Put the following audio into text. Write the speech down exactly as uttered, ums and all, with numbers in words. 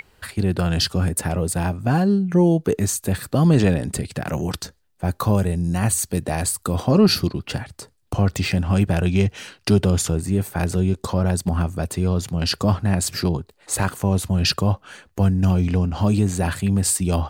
اخیر دانشگاه طراز اول رو به استخدام جننتک در آورد و کار نصب دستگاه ها رو شروع کرد. پارتیشن هایی برای جداسازی فضای کار از محوطه آزمایشگاه نصب شد. سقف آزمایشگاه با نایلون های ضخیم سیاه